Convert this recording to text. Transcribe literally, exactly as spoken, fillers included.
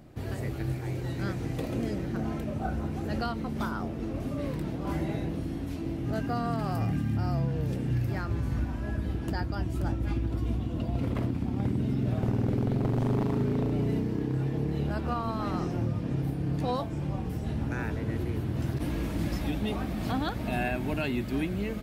ใส่ตะไคร้อ่ะหนึ่งค่ะแล้วก็ข้าวเปล่าแล้วก็เอายำดากอนสลัดแล้วก็โค้กบ้าเลยนะสิ Excuse me? Uh-huh. Uh, what are you doing here?